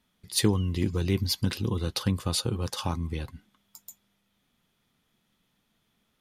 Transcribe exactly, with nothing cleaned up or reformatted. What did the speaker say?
Infektionen, die über Lebensmittel oder Trinkwasser übertragen werden.